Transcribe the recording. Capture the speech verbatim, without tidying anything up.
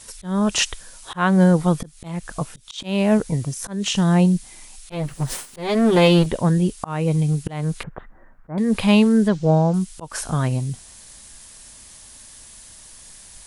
starched, hung over the back of a chair in the sunshine, and was then laid on the ironing blanket. Then came the warm box iron.